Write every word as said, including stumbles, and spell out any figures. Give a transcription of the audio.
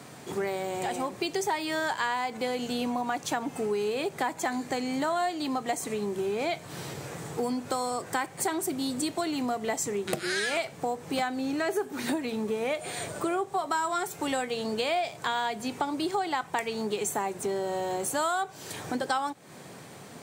Grand. Kat Shopee tu saya ada lima macam kuih. Kacang telur lima belas ringgit. Untuk kacang sebiji pun lima belas ringgit. Popiah Milo sepuluh ringgit. Kerupuk bawang sepuluh ringgit. uh, Jipang bihun lapan ringgit saja. So untuk kawan